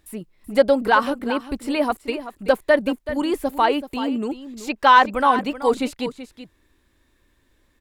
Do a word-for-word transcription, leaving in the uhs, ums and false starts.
ਸੀ ਜਦੋਂ ਗ੍ਰਾਹਕ ਨੇ ਪਿਛਲੇ ਹਫ਼ਤੇ ਦਫ਼ਤਰ ਦੀ ਪੂਰੀ ਸਫ਼ਾਈ ਟੀਮ ਨੂੰ ਸ਼ਿਕਾਰ ਬਣਾਉਣ ਦੀ ਕੋਸ਼ਿਸ਼ ਕੀਤੀ।